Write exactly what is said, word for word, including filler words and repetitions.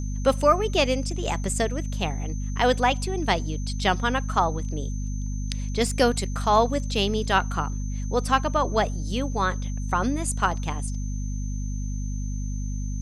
Before we get into the episode with Karen, I would like to invite you to jump on a call with me. Just go to call with jamie dot com. We'll talk about what you want from this podcast